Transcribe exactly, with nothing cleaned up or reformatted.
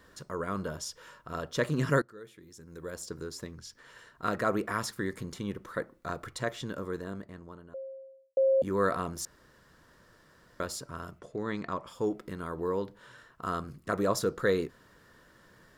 around us, uh, checking out our groceries and the rest of those things. Uh, God, we ask for your continued pre- uh, protection over them and one another. Your um, us uh, pouring out hope in our world. Um, God, we also pray